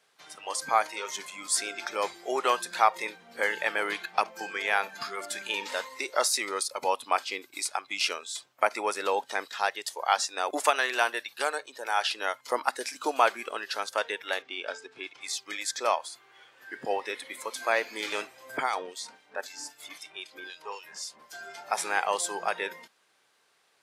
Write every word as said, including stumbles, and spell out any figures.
Thomas Partey's review saying the club hold on to captain Pierre-Emerick Aubameyang proved to him that they are serious about matching his ambitions. Partey was a long-time target for Arsenal, who finally landed the Ghana international from Atletico Madrid on the transfer deadline day as they paid his release clause, reported to be forty-five million pounds, that is fifty-eight million dollars. Arsenal also added